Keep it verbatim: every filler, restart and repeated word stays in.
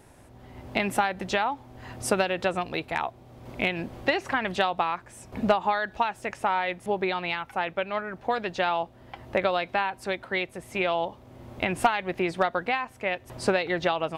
inside the gel so that it doesn't leak out. In this kind of gel box, the hard plastic sides will be on the outside, but in order to pour the gel, they go like that, so it creates a seal inside with these rubber gaskets so that your gel doesn't